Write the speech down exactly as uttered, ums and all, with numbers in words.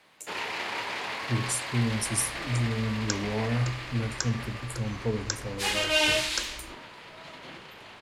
The experiences during the war led him to become political writer.